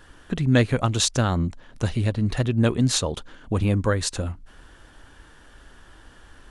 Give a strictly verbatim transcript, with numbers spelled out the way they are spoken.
Could he make her understand that he had intended no insult when he embraced her?